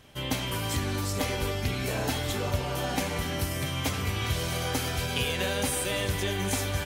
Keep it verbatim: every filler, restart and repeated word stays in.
Tuesday would be a joy. In a sentence.